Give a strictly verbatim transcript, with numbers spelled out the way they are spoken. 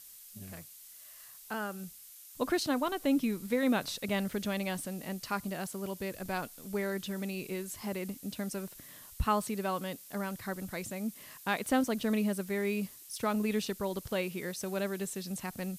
Okay. Yeah. Um, well, Christian, I want to thank you very much again for joining us and, and talking to us a little bit about where Germany is headed in terms of policy development around carbon pricing. Uh, it sounds like Germany has a very strong leadership role to play here. So whatever decisions happen